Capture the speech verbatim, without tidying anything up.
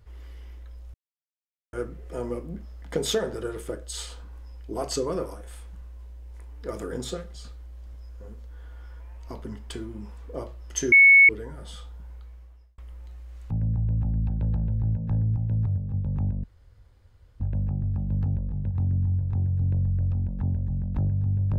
I'm concerned that it affects lots of other life, other insects, up into, up to including us.